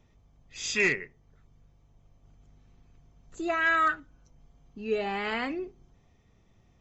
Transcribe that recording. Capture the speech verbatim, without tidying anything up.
是。家园